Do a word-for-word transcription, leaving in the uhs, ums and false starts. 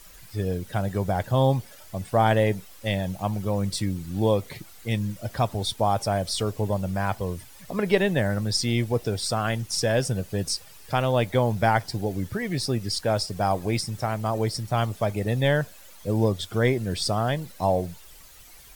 to kind of go back home on Friday, and I'm going to look in a couple spots I have circled on the map of, I'm going to get in there and I'm going to see what the sign says, and if it's kind of like going back to what we previously discussed about wasting time, not wasting time. If I get in there, it looks great and there's sign, I'll